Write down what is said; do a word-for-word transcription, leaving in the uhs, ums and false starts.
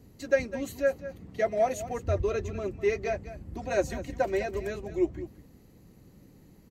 da indústria, que é a maior exportadora de manteiga do Brasil, que também é do mesmo grupo.